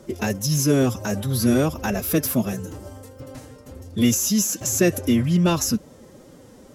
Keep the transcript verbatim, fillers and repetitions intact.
à dix heures à douze heures à la fête foraine. Les six, sept et huit mars